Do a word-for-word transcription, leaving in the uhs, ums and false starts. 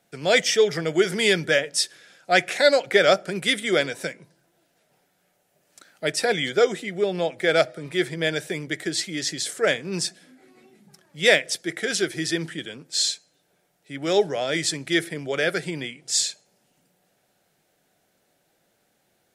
and my children are with me in bed, I cannot get up and give you anything. I tell you, though he will not get up and give him anything because he is his friend, yet because of his impudence, he will rise and give him whatever he needs.